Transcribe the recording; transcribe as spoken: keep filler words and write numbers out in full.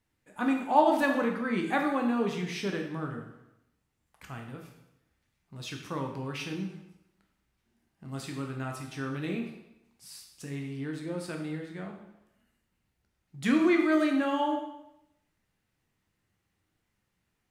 I mean, all of them would agree. Everyone knows you shouldn't murder. Kind of. Unless you're pro-abortion. Unless you live in Nazi Germany. It's eighty years ago, seventy years ago. Do we really know?